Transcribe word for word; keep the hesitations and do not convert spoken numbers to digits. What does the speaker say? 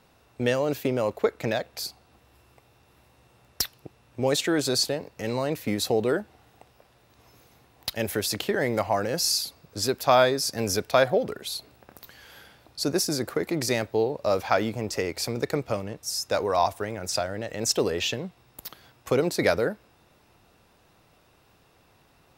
male and female quick connect, moisture resistant inline fuse holder, and for securing the harness, zip ties and zip tie holders. So this is a quick example of how you can take some of the components that we're offering on Sirenet installation, put them together,